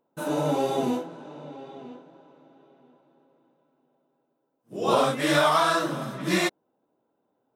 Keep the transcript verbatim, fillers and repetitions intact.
وبعهد